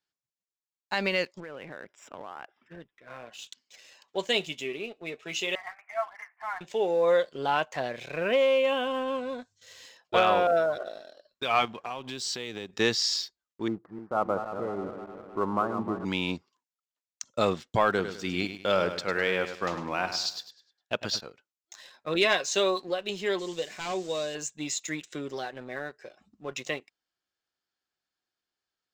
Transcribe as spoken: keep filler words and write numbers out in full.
I mean, it really hurts a lot. Good gosh. Well, thank you, Judy. We appreciate it. And you know, it is time for La Tarea. Well, uh, I, I'll just say that this week reminded me of part of the uh, Tarea from last episode. Oh, yeah. So let me hear a little bit. How was the street food Latin America? What'd you think?